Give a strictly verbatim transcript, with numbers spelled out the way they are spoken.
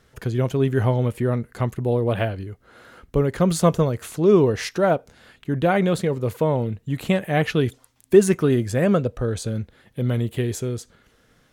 because you don't have to leave your home if you're uncomfortable or what have you. But when it comes to something like flu or strep, you're diagnosing over the phone. You can't actually physically examine the person in many cases.